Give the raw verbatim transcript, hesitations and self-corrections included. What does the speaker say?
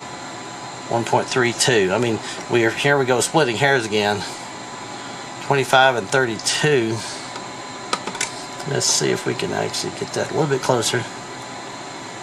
one point three two. I mean, we are here we go splitting hairs again. twenty-five and thirty-two. Let's see if we can actually get that a little bit closer.